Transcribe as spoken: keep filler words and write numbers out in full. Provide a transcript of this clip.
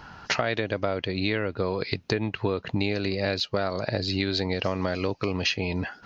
Tried it about a year ago. It didn't work nearly as well as using it on my local machine.